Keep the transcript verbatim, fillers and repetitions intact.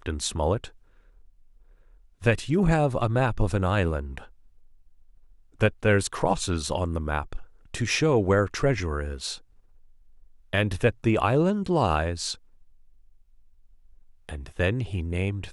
Captain Smollett, that you have a map of an island, that there's crosses on the map to show where treasure is, and that the island lies—" And then he named